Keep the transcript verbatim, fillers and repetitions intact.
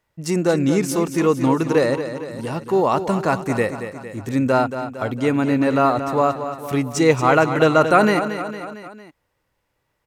ಜಿಂದ ನೀರ್ ಸೋರ್ತಿರೋದ್ ನೋಡಿದ್ರೆ ಯಾಕೋ ಆತಂಕ ಆಗ್ತಿದೆ. ಇದ್ರಿಂದ ಅಡ್ಗೆ ಮನೆ ನೆಲ ಅಥವಾ ಫ್ರಿಜ್ಜೇ ಹಾಳಾಗ್ಬಿಡಲ್ಲ ತಾನೇ?